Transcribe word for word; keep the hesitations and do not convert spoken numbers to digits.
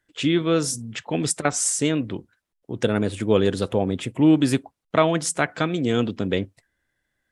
de como está sendo o treinamento de goleiros atualmente em clubes e para onde está caminhando também